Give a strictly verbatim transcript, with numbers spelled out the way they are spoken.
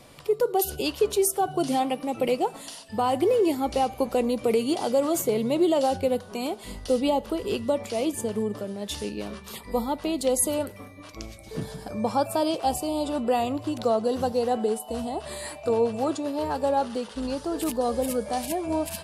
तो बस एक ही चीज का आपको ध्यान रखना पड़ेगा, बार्गेनिंग यहाँ पे आपको करनी पड़ेगी। अगर वो सेल में भी लगा के रखते हैं तो भी आपको एक बार ट्राई जरूर करना चाहिए। वहाँ पे जैसे बहुत सारे ऐसे हैं जो ब्रांड की गॉगल वगैरह बेचते हैं, तो वो जो है अगर आप देखेंगे तो जो गॉगल होता है वो